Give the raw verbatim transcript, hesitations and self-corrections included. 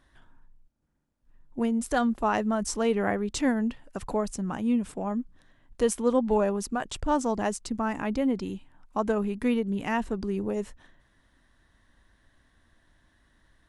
When some five months later I returned, of course in my uniform, this little boy was much puzzled as to my identity, although he greeted me affably with,